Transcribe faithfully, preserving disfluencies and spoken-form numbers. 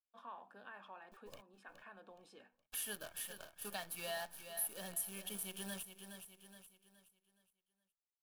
好跟爱好来推送你想看的东西。是的是的，就感觉嗯，其实这些真的是真的是真的是真的是真的是